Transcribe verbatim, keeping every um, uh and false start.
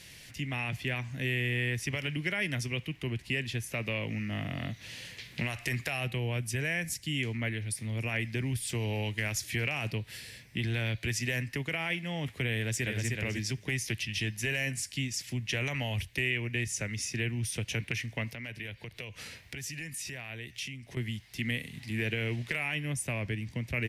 Mafia. E si parla di Ucraina soprattutto perché ieri c'è stato un, un attentato a Zelensky, o meglio c'è stato un raid russo che ha sfiorato il presidente ucraino. Il Corriere della Sera la sera proprio su questo e ci dice: Zelensky sfugge alla morte, Odessa missile russo a centocinquanta metri dal corteo presidenziale, cinque vittime. Il leader ucraino stava per incontrare